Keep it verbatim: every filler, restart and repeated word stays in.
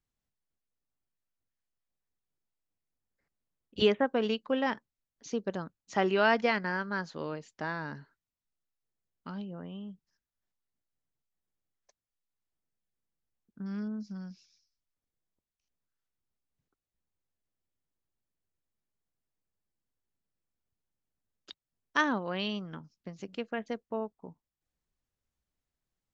Y esa película, sí, perdón, ¿salió allá nada más o está? Ay, oí. Ujú. Ah, bueno, pensé que fue hace poco.